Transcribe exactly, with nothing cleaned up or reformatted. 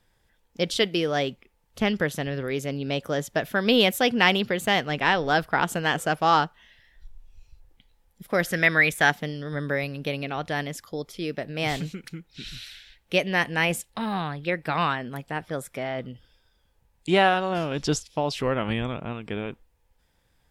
It should be like ten percent of the reason you make lists. But for me, it's like ninety percent. Like, I love crossing that stuff off. Of course, the memory stuff and remembering and getting it all done is cool too. But man, getting that nice, oh, you're gone. Like, that feels good. Yeah, I don't know. It just falls short on me. I don't, I don't get it.